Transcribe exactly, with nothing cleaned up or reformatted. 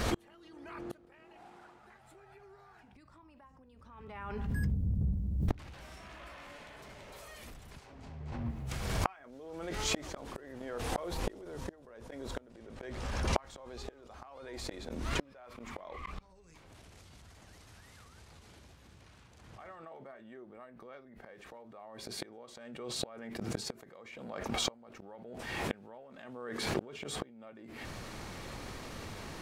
Tell you not to panic. That's when you run. You call me back when you calm down. Hi, I'm Lou Minnick, chief film critic of New York Post, here with a review of what I think is going to be the big box office hit of the holiday season, two thousand twelve. I don't know about you, but I'd gladly pay twelve dollars to see Los Angeles sliding to the Pacific Ocean like so much rubble in Roland Emmerich's deliciously nutty